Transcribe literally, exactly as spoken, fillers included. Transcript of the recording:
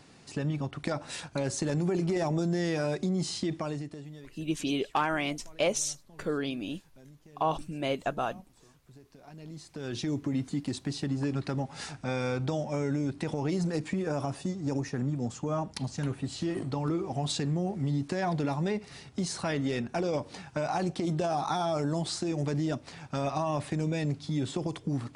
Islamique, en tout cas, euh, c'est la nouvelle guerre menée, euh, initiée par les États-Unis. Avec... He defeated Iran's S. Karimi Ahmedabad. Vous êtes analyste géopolitique et spécialisé notamment euh, dans euh, le terrorisme. Et puis euh, Rafi Yerushalmi, bonsoir, ancien officier dans le renseignement militaire de l'armée israélienne. Alors, euh, Al-Qaïda a lancé, on va dire, euh, un phénomène qui se retrouve